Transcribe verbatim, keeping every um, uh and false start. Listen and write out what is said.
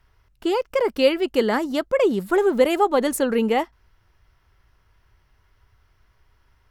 கேட்கிற கேள்விக்கெல்லாம் எப்படி இவ்வளவு விரைவா பதில் சொல்றீங்க